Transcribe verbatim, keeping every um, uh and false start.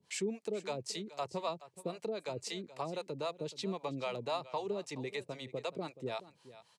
ಶೂಂತ್ರಗಾಚಿ ಅಥವಾ ಸಂತ್ರಗಾಚಿ ಭಾರತದ ಪಶ್ಚಿಮ ಬಂಗಾಳದ ಹೌರಾ ಜಿಲ್ಲೆಗೆ ಸಮೀಪದ ಪ್ರಾಂತ್ಯ.